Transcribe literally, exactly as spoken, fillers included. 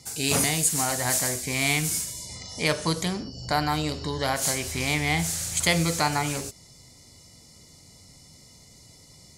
E, né, esmola da Ratal F M. E eu tenho um canal no YouTube da Ratal F M, né? Inscreve no meu canal no YouTube.